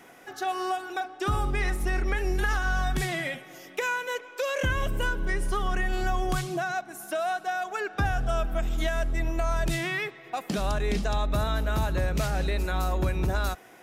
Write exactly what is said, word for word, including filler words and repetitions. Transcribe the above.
إن شاء الله المكتوب يصير منا أمين. كانت كراسة في صور نلونها بالسودا والبيضة في حياتي نعاني. أفكاري تعبانة على مهل نعاونها.